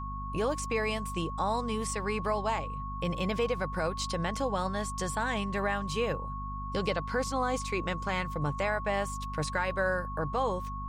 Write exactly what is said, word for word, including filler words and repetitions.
You'll experience the all-new Cerebral Way, an innovative approach to mental wellness designed around you. You'll get a personalized treatment plan from a therapist, prescriber, or both